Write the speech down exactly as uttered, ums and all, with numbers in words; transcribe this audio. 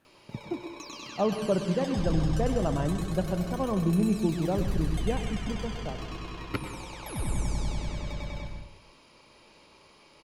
Els partidaris de l'imperi alemany defensaven el domini cultural prussià i protestant.